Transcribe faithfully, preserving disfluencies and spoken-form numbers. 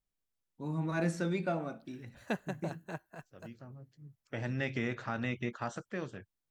वो हमारे सभी काम आती है। सभी काम आती है, पहनने के, खाने के, खा सकते हो उसे?